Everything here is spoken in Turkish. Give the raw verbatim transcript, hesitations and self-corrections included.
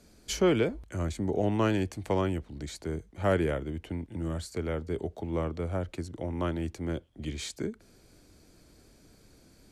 Şöyle, yani şimdi online eğitim falan yapıldı işte her yerde, bütün üniversitelerde, okullarda herkes online eğitime girişti.